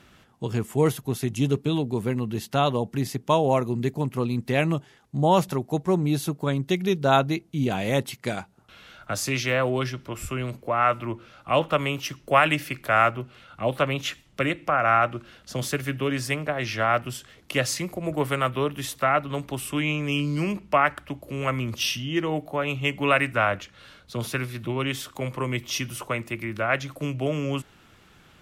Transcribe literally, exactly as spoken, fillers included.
O reforço concedido pelo governo do estado ao principal órgão de controle interno mostra o compromisso com a integridade e a ética. A C G E hoje possui um quadro altamente qualificado, altamente preparado, são servidores engajados que, assim como o governador do estado, não possuem nenhum pacto com a mentira ou com a irregularidade. São servidores comprometidos com a integridade e com bom uso